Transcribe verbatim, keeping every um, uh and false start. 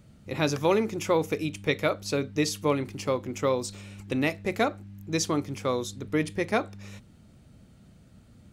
It has a volume control for each pickup, so this volume control controls the neck pickup, this one controls the bridge pickup.